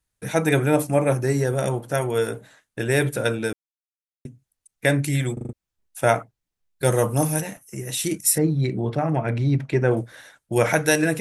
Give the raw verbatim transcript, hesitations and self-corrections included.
حد جاب لنا في مره هديه بقى وبتاع و- اللي هي بتاع ال- كام كيلو. فجربناها، لا يا شيء سيء وطعمه عجيب كده و... وحد قال لنا